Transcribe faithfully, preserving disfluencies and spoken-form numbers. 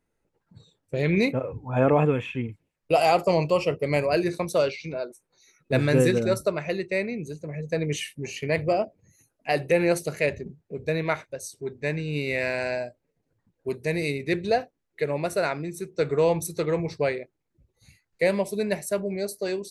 فاهمني؟ لا، وعيار واحد وعشرين. لا عيار تمنتاشر كمان، وقال لي خمسة وعشرين ألف. لما ازاي نزلت يا ده؟ اسطى محل تاني، نزلت محل تاني مش مش هناك بقى، اداني يا اسطى خاتم، واداني محبس، واداني آه، واداني دبله. كانوا مثلا عاملين ستة جرام، ستة جرام وشويه. كان المفروض ان حسابهم يا اسطى يوصل